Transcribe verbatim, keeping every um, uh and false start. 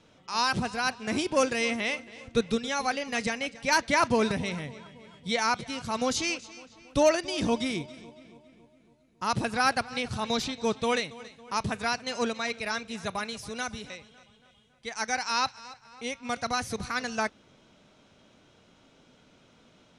आप हजरात नहीं बोल रहे हैं तो दुनिया वाले न जाने क्या क्या बोल रहे हैं। ये आपकी खामोशी तोड़नी होगी। आप हजरात अपनी खामोशी को तोड़ें। आप हजरात ने उलमाए किराम की ज़बानी सुना भी है कि अगर आप एक मर्तबा सुभान अल्लाह